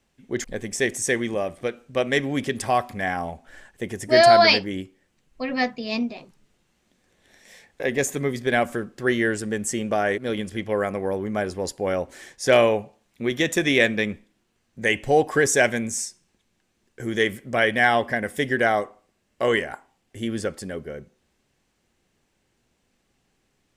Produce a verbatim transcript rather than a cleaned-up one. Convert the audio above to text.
which I think safe to say we loved, but but maybe we can talk now. I think it's a good wait, time wait. to maybe... What about the ending? I guess the movie's been out for three years and been seen by millions of people around the world. We might as well spoil. So we get to the ending. They pull Chris Evans, who they've by now kind of figured out, oh yeah, he was up to no good.